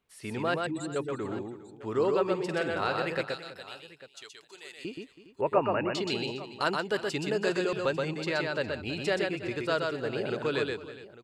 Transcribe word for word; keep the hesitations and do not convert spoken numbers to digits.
Cinema చూసినప్పుడు పురోగమించిన నాగరికత చెప్పుకునేది ఒక మనిషిని అంత చిన్న గదిలో బంధించే అంత నీచానికి దిగజారుతుందని అనుకోలేదు.